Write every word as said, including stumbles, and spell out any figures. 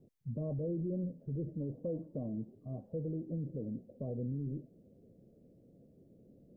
Barbadian traditional folk songs are heavily influenced by the music